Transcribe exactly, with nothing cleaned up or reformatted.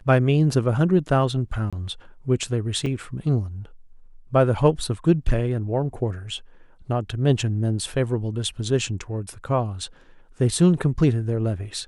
by means of a hundred thousand pounds which they received from England, by the hopes of good pay and warm quarters, not to mention men's favourable disposition towards the cause, they soon completed their levies.